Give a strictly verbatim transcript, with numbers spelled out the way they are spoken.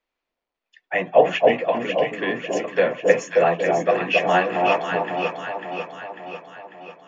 Ein Aufstieg auf den Gipfel ist auf der Westseite über einen schmalen Pfad.